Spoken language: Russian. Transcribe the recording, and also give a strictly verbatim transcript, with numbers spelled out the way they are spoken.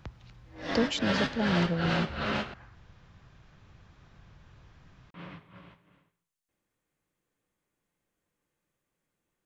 точно запланировано.